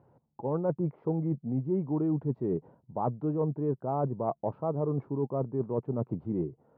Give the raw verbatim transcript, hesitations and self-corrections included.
কর্ণাটিক সঙ্গীত নিজেই গড়ে উঠেছে বাদ্যযন্ত্রের কাজ বা অসাধারণ সুরকারদের রচনাকে ঘিরে।